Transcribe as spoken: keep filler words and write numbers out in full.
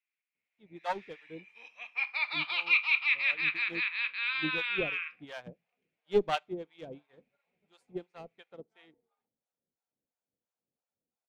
Without evidence इनको illegally arrest किया है। ये बातें अभी आई है जो सीएम साहब की तरफ से